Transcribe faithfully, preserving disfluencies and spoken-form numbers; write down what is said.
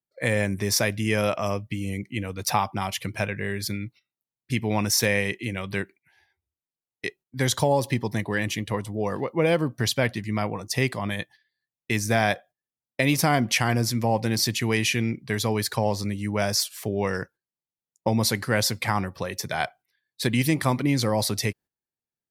and this idea of being, you know, the top-notch competitors, and people want to say, you know, they're it, there's calls people think we're inching towards war. Wh- whatever perspective you might want to take on it, is that anytime China's involved in a situation, there's always calls in the U S for almost aggressive counterplay to that. So do you think companies are also taking